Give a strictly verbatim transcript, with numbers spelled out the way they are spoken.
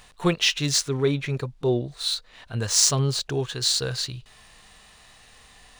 Quenched is the raging of bulls, and the sun's daughter Circe.